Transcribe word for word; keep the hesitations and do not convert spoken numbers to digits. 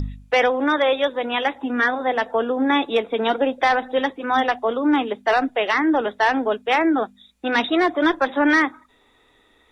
pero uno de ellos venía lastimado de la columna y el señor gritaba, estoy lastimado de la columna, y le estaban pegando, lo estaban golpeando. Imagínate una persona